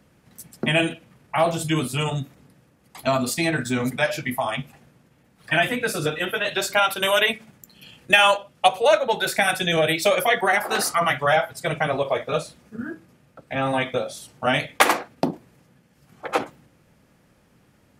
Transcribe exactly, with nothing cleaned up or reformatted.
And then I'll just do a zoom, uh, the standard zoom. That should be fine. And I think this is an infinite discontinuity. Now, a pluggable discontinuity, so if I graph this on my graph, it's going to kind of look like this. And like this, right?